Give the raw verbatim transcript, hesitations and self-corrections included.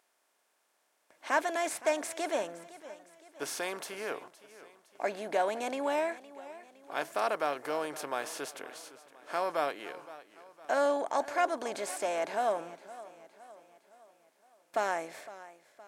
Have a nice Thanksgiving. The same to you. Are you going anywhere? I thought about going to my sister's. How about you? Oh, I'll probably just stay at home. Five.